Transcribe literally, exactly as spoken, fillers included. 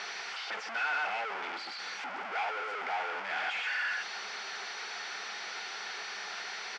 It's not always a dollar for dollar match.